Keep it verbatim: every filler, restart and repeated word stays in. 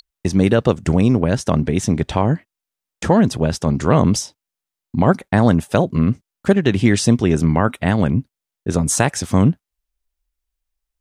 is made up of Dwayne West on bass and guitar, Torrance West on drums, Mark Allen Felton, credited here simply as Mark Allen, is on saxophone,